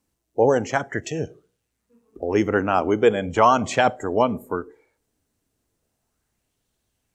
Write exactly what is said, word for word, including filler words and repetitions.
Well, we're in chapter two. Believe it or not, we've been in John chapter one for